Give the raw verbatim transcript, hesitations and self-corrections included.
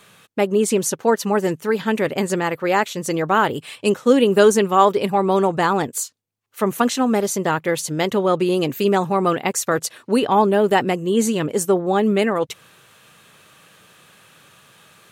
Magnesium supports more than three hundred enzymatic reactions in your body, including those involved in hormonal balance. From functional medicine doctors to mental well-being and female hormone experts, we all know that magnesium is the one mineral to